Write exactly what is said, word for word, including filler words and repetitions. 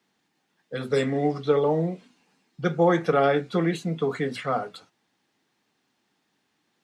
As they moved along, the boy tried to listen to his heart.